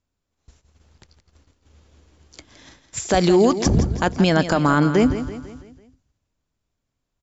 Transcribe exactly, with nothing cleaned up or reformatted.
Салют, отмена команды.